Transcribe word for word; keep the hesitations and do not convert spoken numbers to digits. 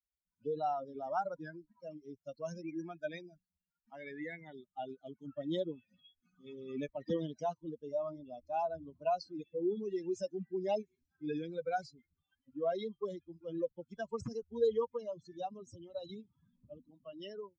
de la, de la barra, tenían tatuajes de Lourdes Magdalena, agredían al, al, al compañero, eh, le partieron el casco, le pegaban en la cara, en los brazos, y después uno llegó y sacó un puñal y le dio en el brazo. Yo ahí, pues, en las poquitas fuerzas que pude yo, pues, auxiliando al señor allí, al compañero,